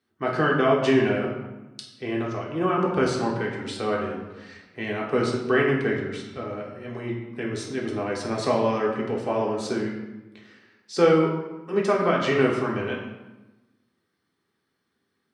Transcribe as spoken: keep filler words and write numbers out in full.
my current dog, Juno, and I thought, you know, I'm gonna post some more pictures, so I did. And I posted brand new pictures, uh, and we it was it was nice, and I saw other people following suit. So let me talk about Juno for a minute.